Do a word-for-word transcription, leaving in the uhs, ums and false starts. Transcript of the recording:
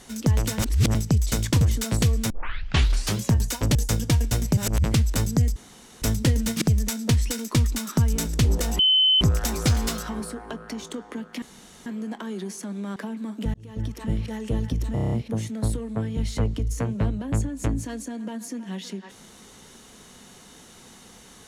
Kendini ayrı sanma, karma. Gel gel gitme, gel gel gitme. Boşuna sorma, yaşa gitsin. Ben ben sensin, sen sen bensin, her şey.